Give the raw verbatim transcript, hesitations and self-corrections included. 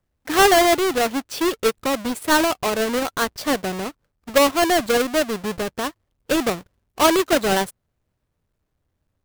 ମେଘାଳୟରେ ରହିଛି ଏକ ବିଶାଳ ଅରଣ୍ୟ ଆଚ୍ଛାଦନ, ଗହନ ଜୈବ ବିବିଧତା ଏବଂ ଅନେକ ଜଳାଶୟ।